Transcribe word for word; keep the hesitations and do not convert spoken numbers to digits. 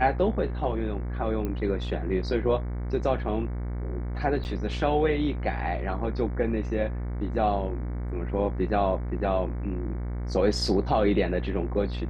大家都会套用套用这个旋律，所以说就造成他的曲子稍微一改，然后就跟那些比较怎么说比较比较嗯所谓俗套一点的这种歌曲